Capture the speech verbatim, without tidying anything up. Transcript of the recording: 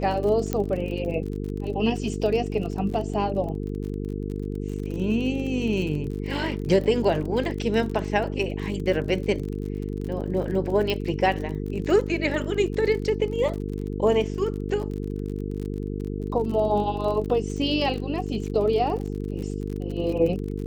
platicado sobre algunas historias que nos han pasado. Sí, ¡ay! Yo tengo algunas que me han pasado que, ay, de repente no, no, no puedo ni explicarlas. ¿Y tú tienes alguna historia entretenida? ¿O de susto? Como, pues sí, algunas historias, este,